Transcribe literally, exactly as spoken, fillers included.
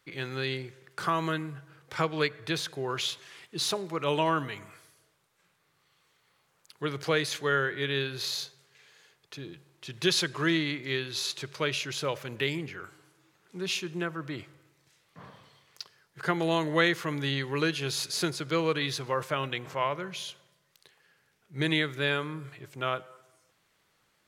in the common public discourse is somewhat alarming. We're the place where it is to, to disagree is to place yourself in danger. This should never be. We've come a long way from the religious sensibilities of our founding fathers. Many of them, if not